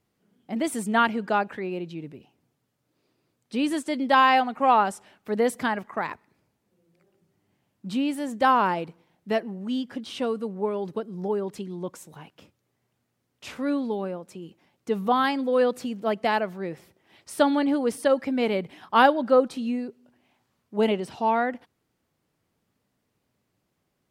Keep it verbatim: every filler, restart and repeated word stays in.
And this is not who God created you to be. Jesus didn't die on the cross for this kind of crap. Jesus died that we could show the world what loyalty looks like. True loyalty, divine loyalty like that of Ruth. Someone who was so committed, I will go to you when it is hard.